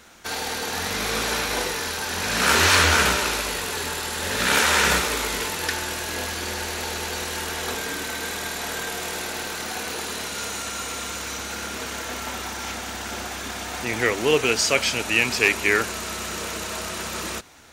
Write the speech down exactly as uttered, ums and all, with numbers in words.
You can hear a little bit of suction at the intake here.